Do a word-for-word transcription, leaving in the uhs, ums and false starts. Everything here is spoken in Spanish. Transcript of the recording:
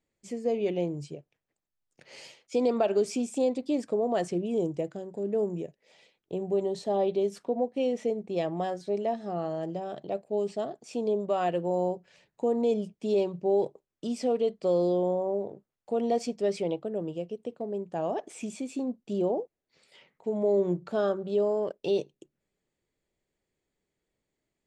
de violencia. Sin embargo, sí siento que es como más evidente acá en Colombia. En Buenos Aires como que sentía más relajada la, la cosa, sin embargo, con el tiempo y sobre todo con la situación económica que te comentaba, sí se sintió como un cambio, eh,